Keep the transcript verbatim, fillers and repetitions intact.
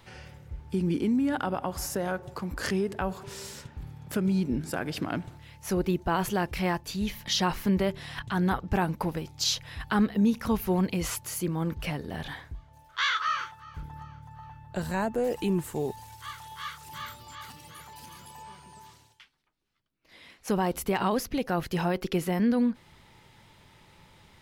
Irgendwie in mir, aber auch sehr konkret auch vermieden, sage ich mal. So die Basler Kreativschaffende Anna Brankovic. Am Mikrofon ist Simon Keller. Rabe Info. Soweit der Ausblick auf die heutige Sendung.